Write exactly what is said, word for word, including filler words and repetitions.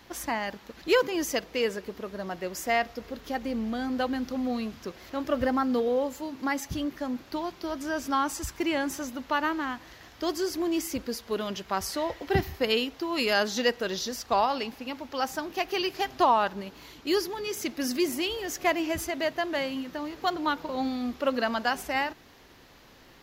Certo. E eu tenho certeza que o programa deu certo porque a demanda aumentou muito. É um programa novo, mas que encantou todas as nossas crianças do Paraná. Todos os municípios por onde passou, o prefeito e as diretoras de escola, enfim, a população quer que ele retorne. E os municípios vizinhos querem receber também. Então, e quando uma, um programa dá certo,